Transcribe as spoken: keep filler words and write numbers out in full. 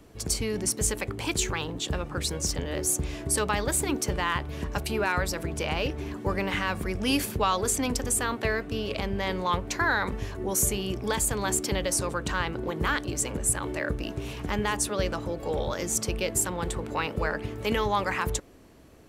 to the specific pitch range of a person's tinnitus. So by listening to that a few hours every day, we're going to have relief while listening to the sound therapy, and then long term, we'll see less and less tinnitus over time when not using the sound therapy. And that's really the whole goal, is to get someone to a point where they no longer have to